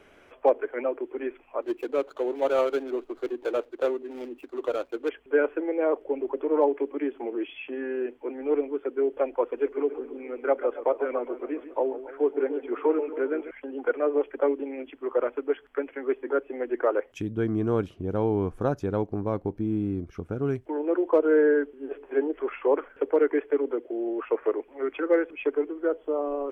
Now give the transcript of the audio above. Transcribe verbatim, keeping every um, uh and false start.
Poate în autoturism a decedat ca urmare a rănilor suferite la spitalul din municipiul Carasebeș. De asemenea, conducătorul autoturismului și un minor în vârstă de opt ani, pasager pe locul din dreapta spate în autoturism, au fost răniți ușor, în prezent fiind internați la spitalul din municipiul Carasebeș pentru investigații medicale. Cei doi minori erau frați, erau cumva copii șoferului? Minorul care este rănit ușor, se pare că este rudă cu șoferul. Cel care și-a pierdut viața